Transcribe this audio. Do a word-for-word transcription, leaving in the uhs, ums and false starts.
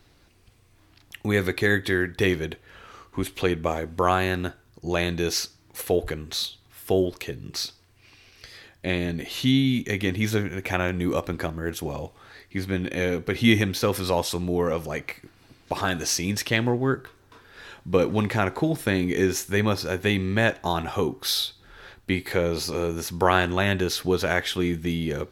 we have a character, David, who's played by Brian Landis Folkens. Folkens. And he, again, he's a, a kind of new up-and-comer as well. He's been, uh, but he himself is also more of like behind-the-scenes camera work. But one kind of cool thing is they must uh, they met on Hoax, because uh, this Brian Landis was actually the uh,